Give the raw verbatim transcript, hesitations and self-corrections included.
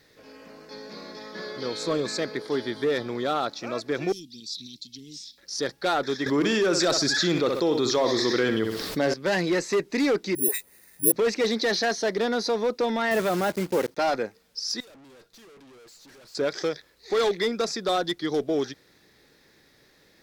Meu sonho sempre foi viver num iate nas Bermudas, cercado de gurias e assistindo a todos os jogos do Grêmio. Mas, bah, ia ser trio, querido. Depois que a gente achar essa grana, eu só vou tomar erva mata importada. Se a minha teoria estiver certa, foi alguém da cidade que roubou de...